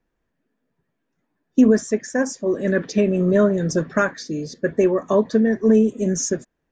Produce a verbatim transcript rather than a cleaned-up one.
He was successful in obtaining millions of proxies, but they were ultimately insufficient.